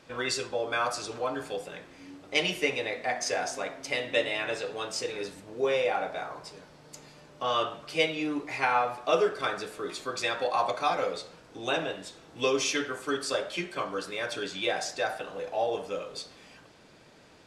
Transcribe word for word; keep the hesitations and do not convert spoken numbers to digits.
in reasonable amounts is a wonderful thing. Anything in excess, like ten bananas at one sitting, is way out of bounds. Yeah. Um, can you have other kinds of fruits? For example, avocados, lemons, low sugar fruits like cucumbers? And the answer is yes, definitely, all of those.